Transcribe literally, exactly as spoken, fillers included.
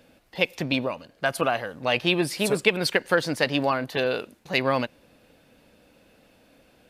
picked to be Roman. That's what I heard. Like he was he so, was given the script first and said he wanted to play Roman.